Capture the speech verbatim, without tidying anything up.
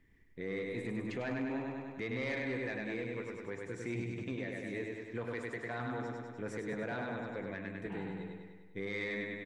Eh, es de mucho ánimo, de nervio también, por supuesto, sí, y así es, lo festejamos, lo celebramos permanentemente. Eh,